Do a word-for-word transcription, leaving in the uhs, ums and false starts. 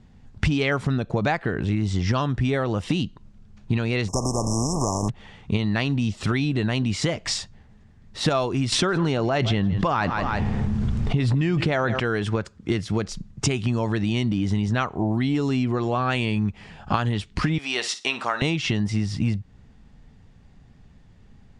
Pierre from the Quebecers. He's Jean-Pierre Lafitte. You know, he had his W W E run in ninety-three to ninety-six. So he's certainly a legend, but his new character is what is what's taking over the indies, and he's not really relying on his previous incarnations. He's he's